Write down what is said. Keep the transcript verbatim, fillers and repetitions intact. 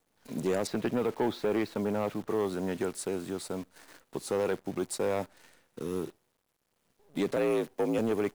Já jsem teď měl takovou sérii seminářů pro zemědělce, jezdil jsem po celé republice a je tady poměrně veliký